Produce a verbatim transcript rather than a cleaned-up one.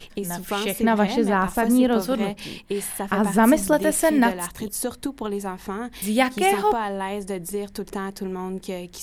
na všechna vaše zásadní rozhodnutí. A zamyslete se nad tím, z jakého